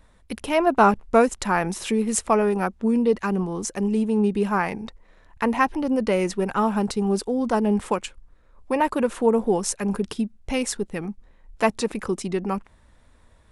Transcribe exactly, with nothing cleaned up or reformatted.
It came about both times through his following up wounded animals and leaving me behind, and happened in the days when our hunting was all done on foot. When I could afford a horse and could keep pace with him, that difficulty did not